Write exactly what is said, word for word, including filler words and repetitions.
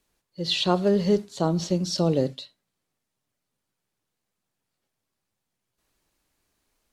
His shovel hit something solid.